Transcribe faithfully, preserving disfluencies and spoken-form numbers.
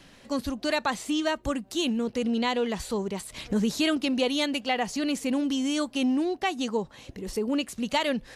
Constructora pasiva, ¿por qué no terminaron las obras? Nos dijeron que enviarían declaraciones en un video que nunca llegó, pero según explicaron,